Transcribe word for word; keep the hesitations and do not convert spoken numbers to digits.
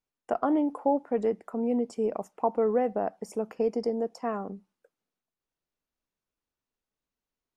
The unincorporated community of Popple River is located in the town.